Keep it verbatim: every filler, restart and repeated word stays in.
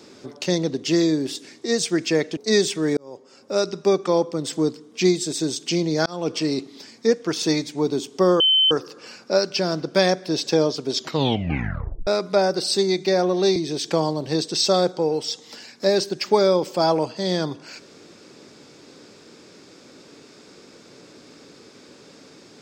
King of the Jews, is rejected. Israel. Uh, the book opens with Jesus' genealogy. It proceeds with his birth. Uh, John the Baptist tells of his coming. Uh, by the Sea of Galilee, Jesus calling his disciples. As the twelve follow him.